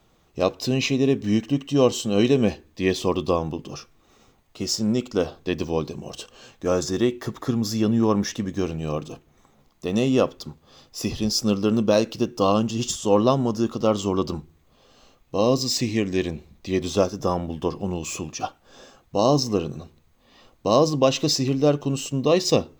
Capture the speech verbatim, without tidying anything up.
"Yaptığın şeylere büyüklük diyorsun, öyle mi?" diye sordu Dumbledore. "Kesinlikle," dedi Voldemort. Gözleri kıpkırmızı yanıyormuş gibi görünüyordu. "Deney yaptım. Sihrin sınırlarını belki de daha önce hiç zorlanmadığı kadar zorladım." "Bazı sihirlerin," diye düzeltti Dumbledore onu usulca. "Bazılarının. Bazı başka sihirler konusundaysa